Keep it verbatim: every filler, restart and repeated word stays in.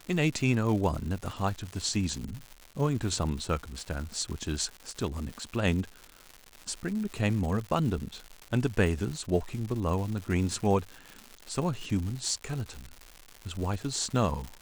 In eighteen oh one, at the height of the season, owing to some circumstance which is still unexplained, spring became more abundant, and the bathers, walking below on the greensward, saw a human skeleton, as white as snow,